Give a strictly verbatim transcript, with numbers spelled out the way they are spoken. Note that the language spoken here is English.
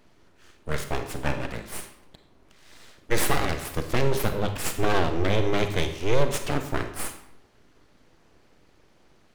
responsibilities. Besides, the things that look small may make a huge difference.